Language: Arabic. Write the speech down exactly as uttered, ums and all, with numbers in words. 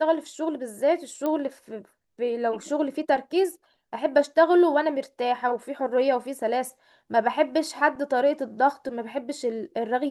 اشتغل في الشغل بالذات، الشغل في, في لو شغل فيه تركيز احب اشتغله وانا مرتاحة وفي حرية وفي سلاسة. ما بحبش حد طريقة الضغط، ما بحبش ال- الرغي